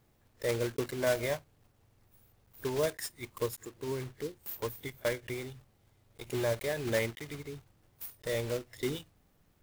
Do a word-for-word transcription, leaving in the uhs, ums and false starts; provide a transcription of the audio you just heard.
Angle two कितना आ गया to x equals to two into forty five degree, ये कितना आ गया नाइन्टी डिग्री। तो एंगल थ्री